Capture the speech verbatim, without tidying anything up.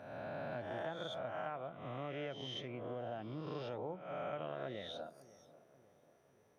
que tan respectava no havia aconseguit guardar ni un rosegó per a la vellesa.